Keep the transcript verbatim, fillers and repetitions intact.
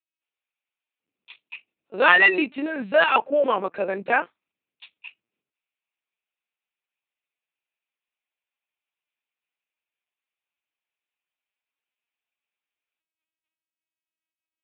Ranar Litinin za a koma makaranta?